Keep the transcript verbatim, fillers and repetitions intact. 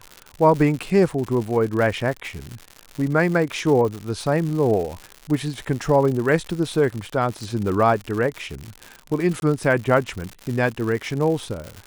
While being careful to avoid rash action, we may make sure that the same law, which is controlling the rest of the circumstances in the right direction, will influence our judgment in that direction also.